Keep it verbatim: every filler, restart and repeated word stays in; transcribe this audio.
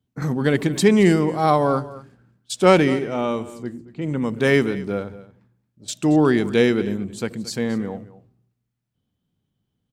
We're going to continue our study of the kingdom of David, the, the story of David in Second Samuel.